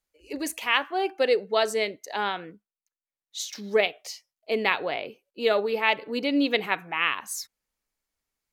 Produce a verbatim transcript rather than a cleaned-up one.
it was Catholic, but it wasn't um, strict in that way. You know, we had, we didn't even have mass.